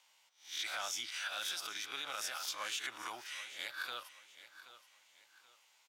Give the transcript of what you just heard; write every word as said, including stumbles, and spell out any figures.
přichází, ale přesto, když byly mrazy a třeba ještě budou, jak